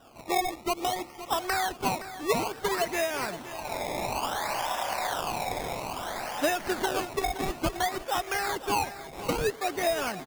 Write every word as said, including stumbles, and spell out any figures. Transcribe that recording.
to make America wealthy again. This is to make America safe again.